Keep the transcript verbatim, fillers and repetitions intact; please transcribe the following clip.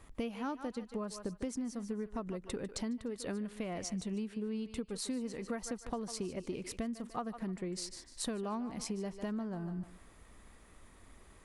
They held that it was the business of the Republic to attend to its own affairs and to leave Louis to pursue his aggressive policy at the expense of other countries, so long as he left them alone.